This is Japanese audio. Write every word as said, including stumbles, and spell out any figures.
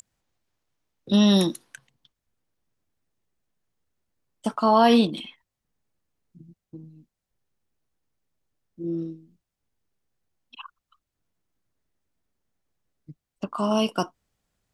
うん。めっちゃ可愛いね。うん。うん。めっちゃ可愛かった。